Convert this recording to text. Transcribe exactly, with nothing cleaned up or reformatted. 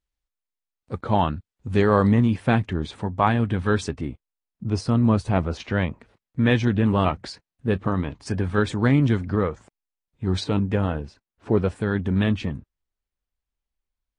A con: there are many factors for biodiversity. The sun must have a strength, measured in lux, that permits a diverse range of growth. Your sun does, for the third dimension.